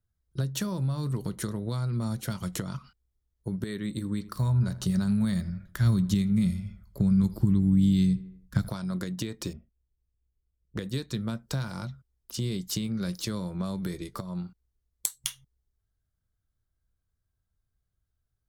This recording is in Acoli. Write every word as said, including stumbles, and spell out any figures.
Laco ma oruko curuwal ma ocwak ocwak obedo i wi kom latyene angwen ka ojenge kun okulu wiye ka kwano gajeti. Gajeti matar tye i cing laco ma obedo i kom.